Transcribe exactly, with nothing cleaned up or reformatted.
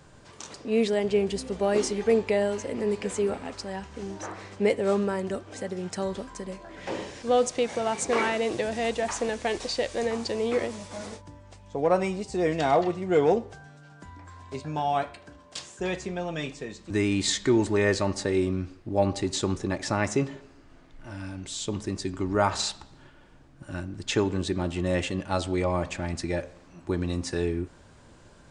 Usually I'm doing just for boys, so you bring girls in and they can see what actually happens, make their own mind up instead of being told what to do. Loads of people ask me why I didn't do a hairdressing apprenticeship and engineering. So what I need you to do now with your rule is mark thirty millimetres. The school's liaison team wanted something exciting, um, something to grasp um, the children's imagination as we are trying to get women into